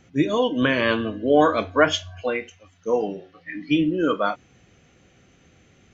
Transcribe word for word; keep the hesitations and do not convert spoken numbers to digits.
The old man wore a breastplate of gold, and he knew about